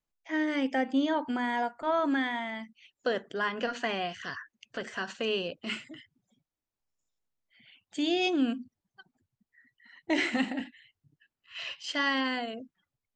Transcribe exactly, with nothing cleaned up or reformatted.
ใช่ตอนนี้ออกมาแล้วก็มาเปิดร้านกาแฟค่ะเปิดคาเฟ่ จริงใช่